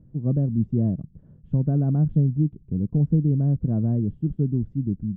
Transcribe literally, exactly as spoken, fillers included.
Robert Bussière. Chantal Lamarche indique que le Conseil des maires travaille sur ce dossier depuis